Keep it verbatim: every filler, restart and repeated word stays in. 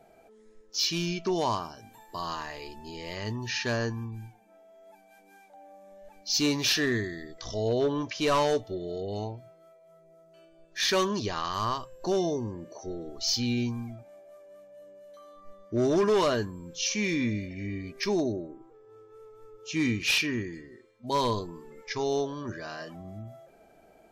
七段百年身。心事同漂泊，生涯共苦辛。无论去与住，俱是梦中人。